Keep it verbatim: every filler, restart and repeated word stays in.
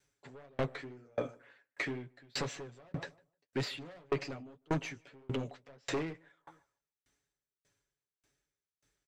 voilà, que, euh, que, que ça s'évade. Mais sinon, avec la moto, tu peux donc passer